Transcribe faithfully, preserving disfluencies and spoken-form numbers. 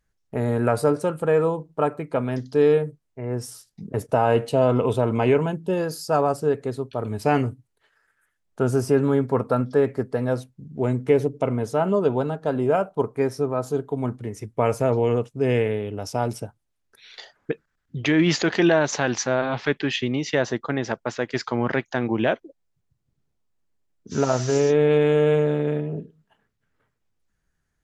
Eh, la salsa Alfredo prácticamente es, está hecha, o sea, mayormente es a base de queso parmesano. Entonces sí es muy importante que tengas buen queso parmesano de buena calidad porque ese va a ser como el principal sabor de la salsa. Ve- Yo he visto que la salsa fettuccine se hace con esa pasta que es como rectangular. La S- de...